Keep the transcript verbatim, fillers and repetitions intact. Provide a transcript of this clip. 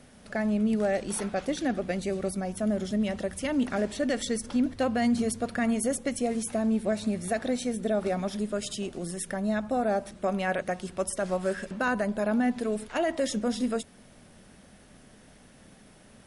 Spotkanie miłe i sympatyczne, bo będzie urozmaicone różnymi atrakcjami, ale przede wszystkim to będzie spotkanie ze specjalistami właśnie w zakresie zdrowia, możliwości uzyskania porad, pomiar takich podstawowych badań, parametrów, ale też możliwość